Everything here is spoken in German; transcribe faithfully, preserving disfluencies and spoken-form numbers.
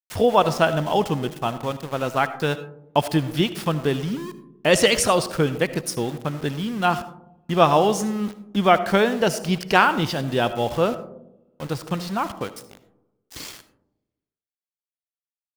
froh war, dass er in einem Auto mitfahren konnte, weil er sagte, auf dem Weg von Berlin, er ist ja extra aus Köln weggezogen, von Berlin nach Lieberhausen über Köln, das geht gar nicht an der Woche und das konnte ich nachvollziehen.